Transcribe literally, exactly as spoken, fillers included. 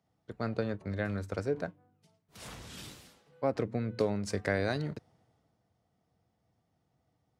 ¿De cuánto daño tendría nuestra Z? cuatro punto once k de daño.